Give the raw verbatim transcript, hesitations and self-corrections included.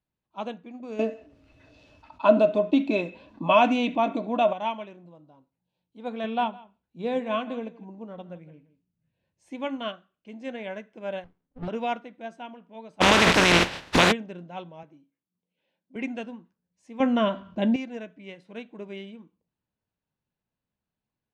அதன் பின்பு அந்த தொட்டிக்கு மாதியை பார்க்க கூட வராமல் இருந்து வந்தான். இவர்களெல்லாம் ஏழு ஆண்டுகளுக்கு முன்பு நடந்தவைகள். சிவண்ணா கெஞ்சனை அழைத்து வர மறுவார்த்தை பேசாமல் போக சம்மதித்ததில் மகிழ்ந்திருந்தாள் மாதி. விடிந்ததும் சிவண்ணா தண்ணீர் நிரப்பிய சுரை குடுவையையும்